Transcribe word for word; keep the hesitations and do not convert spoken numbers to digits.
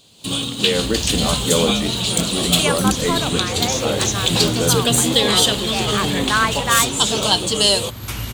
They are rich in archaeology, including Bronze Age witness sites. Because they're shoveling on her.